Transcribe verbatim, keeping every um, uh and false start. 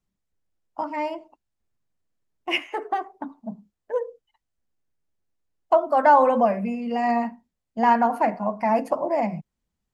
Ô hay. Không có đầu là bởi vì là là nó phải có cái chỗ để